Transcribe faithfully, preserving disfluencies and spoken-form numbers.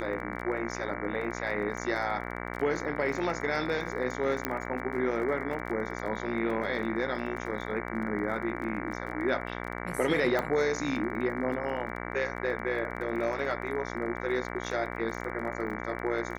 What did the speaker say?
la delincuencia, la violencia es ya, pues en países más grandes eso es más concurrido de ver, ¿no? Pues Estados Unidos eh, lidera mucho eso de criminalidad y, y, y seguridad. Es Pero mira, ya pues, y yéndonos de, de, de, de un lado negativo, sí me gustaría escuchar qué es lo que más te gusta, pues,